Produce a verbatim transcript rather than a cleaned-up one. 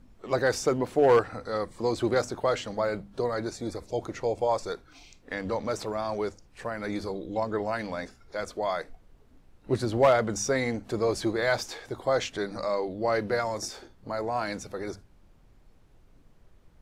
Like I said before, uh, for those who've asked the question, why don't I just use a flow control faucet and don't mess around with trying to use a longer line length? That's why. Which is why I've been saying to those who've asked the question, uh, why balance my lines if I can just